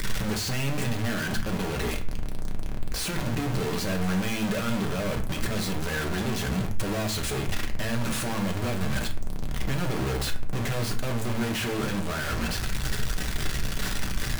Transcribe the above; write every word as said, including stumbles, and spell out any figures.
and the same inherent ability. Certain peoples had remained undeveloped because of their religion, philosophy, and form of government. In other words, because of the racial environment.